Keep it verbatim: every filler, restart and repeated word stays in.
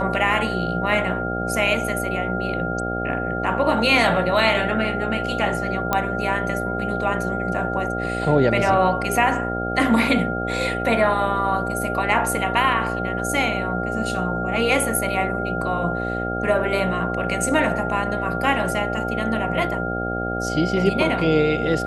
comprar y bueno, no sé, ese sería el miedo. Tampoco es miedo, porque bueno, no me, no me quita el sueño jugar un día antes, un minuto antes, un minuto después. Uy, a mí sí. Pero quizás, bueno, pero que se colapse la página, no sé, o qué sé yo, por ahí ese sería el único problema, porque encima lo estás pagando más caro, o sea, estás tirando la plata, Sí, sí, el sí, dinero. porque es